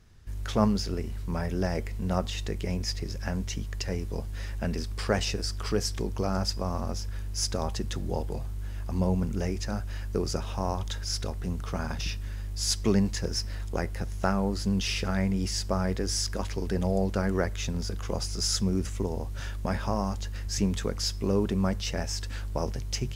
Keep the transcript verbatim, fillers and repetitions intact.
Clumsily my leg nudged against his antique table, and his precious crystal glass vase started to wobble. A moment later there was a heart-stopping crash. Splinters like a thousand shiny spiders scuttled in all directions across the smooth floor. My heart seemed to explode in my chest, while the ticking